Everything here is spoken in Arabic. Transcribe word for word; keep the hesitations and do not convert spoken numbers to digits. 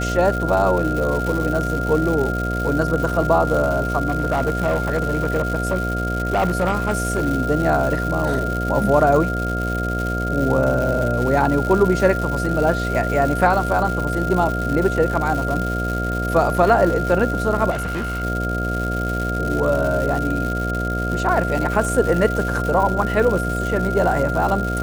الشات بقى وكله بينزل كله والناس بتدخل بعض الحمام بتاع بيتها وحاجات غريبه كده بتحصل. لا بصراحه حاسس الدنيا رخمه ومقفوره قوي و... ويعني وكله بيشارك تفاصيل ملهاش يعني فعلا فعلا التفاصيل دي ما ليه بتشاركها معانا فاهم. ف... فلا الانترنت بصراحه بقى سخيف ويعني مش عارف يعني حاسس النت كاختراع عموما حلو بس السوشيال ميديا لا هي فعلا